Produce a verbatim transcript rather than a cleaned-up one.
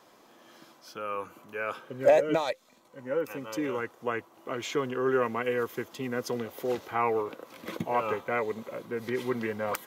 So yeah. And At other, night. And the other thing night, too, yeah. like like I was showing you earlier on my A R fifteen, that's only a full power optic. Yeah. That wouldn't, that'd be, it wouldn't be enough.